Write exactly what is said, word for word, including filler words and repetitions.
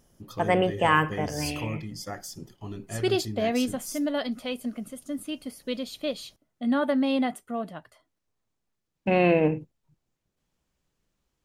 पता नहीं क्या कर रहे हैं. Swedish berries are similar in taste and consistency to Swedish fish, another main product. Hmm.